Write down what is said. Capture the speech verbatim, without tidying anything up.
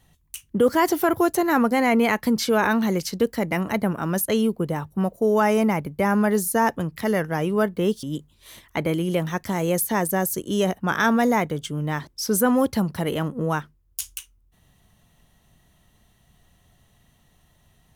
Doka ta farko tana magana ne akan cewa an halicci dukkan ɗan adam a matsayi guda kuma kowa yana da damar zaɓin kalar rayuwar da yake yi. A dalilin haka ya sa za su iya ma'amala da juna su zamo tamkar 'yan uwa.